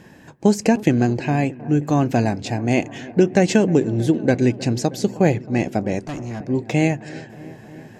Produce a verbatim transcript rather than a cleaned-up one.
Podcast về mang thai, nuôi con và làm cha mẹ được tài trợ bởi ứng dụng đặt lịch chăm sóc sức khỏe mẹ và bé tại nhà Bluecare.